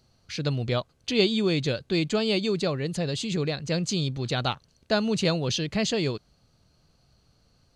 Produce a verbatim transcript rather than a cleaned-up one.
时的目标。这也意味着对专业幼教人才的需求量将进一步加大。但目前我市开设有